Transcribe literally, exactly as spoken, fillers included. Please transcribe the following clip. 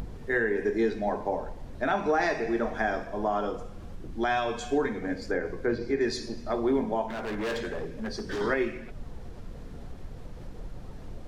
area that is Moore Park. And I'm glad that we don't have a lot of loud sporting events there, because it is, we went walking out there yesterday, and it's a great